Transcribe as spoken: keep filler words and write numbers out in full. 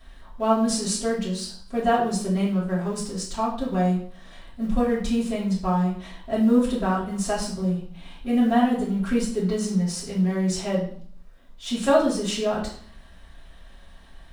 while Missus Sturgis, for that was the name of her hostess, talked away, and put her tea things by, and moved about incessantly, in a manner that increased the dizziness in Mary's head. She felt as if she ought